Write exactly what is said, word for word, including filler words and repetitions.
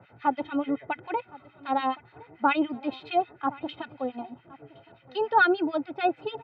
খাদ্য সামগ্রী লুটপাট করে তারা বাড়ির উদ্দেশ্যে আত্মসাৎ করে নেয়। কিন্তু আমি বলতে চাইছি